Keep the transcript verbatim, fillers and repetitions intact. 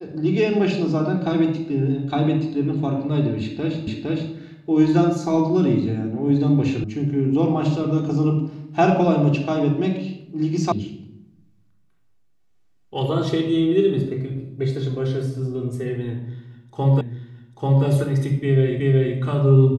Lige en başında zaten kaybettikleri, kaybettiklerinin farkındaydı Beşiktaş. Beşiktaş. O yüzden saldılar iyice yani. O yüzden başarılı. Çünkü zor maçlarda kazanıp her kolay maçı kaybetmek ligi salır. O zaman şey diyebilir miyiz peki Beşiktaş'ın başarısızlığının sebebini? Kontra, kontrasyon eksikliği ve, ve kadro